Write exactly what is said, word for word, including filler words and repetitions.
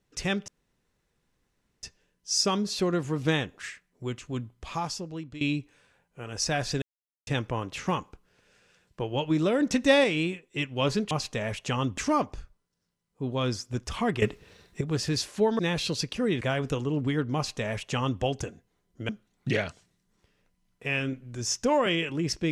attempt some sort of revenge, which would possibly be an assassination attempt on Trump. But what we learned today, it wasn't mustache John Trump who was the target. It was his former national security guy with a little weird mustache, John Bolton. Remember? Yeah. And the story, at least being